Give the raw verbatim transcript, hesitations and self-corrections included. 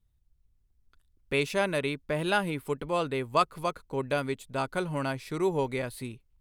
ਪੇਸ਼ਾਨਰੀ ਪਹਿਲਾਂ ਹੀ ਫੁੱਟਬਾਲ ਦੇ ਵੱਖ ਵੱਖ ਕੋਡਾਂ ਵਿੱਚ ਦਾਖਲ ਹੋਣਾ ਸ਼ੁਰੂ ਹੋ ਗਿਆ ਸੀ।